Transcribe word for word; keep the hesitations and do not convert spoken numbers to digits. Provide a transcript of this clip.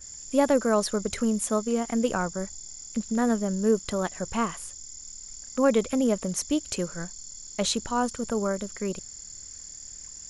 The other girls were between Sylvia and the arbor, and none of them moved to let her pass. Nor did any of them speak to her, as she paused with a word of greeting.